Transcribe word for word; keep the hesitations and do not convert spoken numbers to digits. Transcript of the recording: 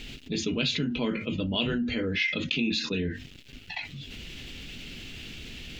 is the western part of the modern parish of Kingsclere.